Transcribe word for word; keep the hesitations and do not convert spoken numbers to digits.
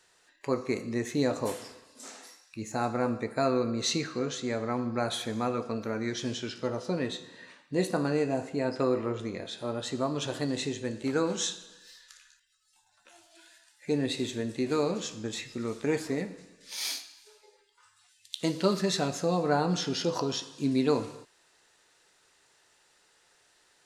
Porque decía Job, quizá habrán pecado mis hijos y habrán blasfemado contra Dios en sus corazones. De esta manera hacía todos los días. Ahora si vamos a Génesis veintidós, Génesis veintidós, versículo trece, entonces alzó Abraham sus ojos y miró,